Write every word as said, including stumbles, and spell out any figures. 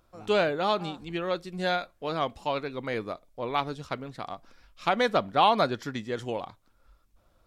对，然后你你比如说今天我想泡这个妹子，我拉她去旱冰场，还没怎么着呢就肢体接触了。